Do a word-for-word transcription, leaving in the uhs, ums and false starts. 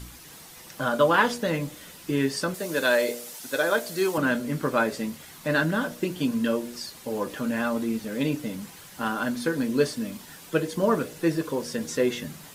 Uh, the last thing is something that I that I like to do when I'm improvising, and I'm not thinking notes or tonalities or anything. Uh, I'm certainly listening, but it's more of a physical sensation.